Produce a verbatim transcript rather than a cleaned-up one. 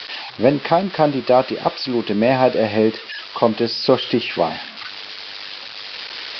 Wenn kein Kandidat die absolute Mehrheit erhält, kommt es zur Stichwahl.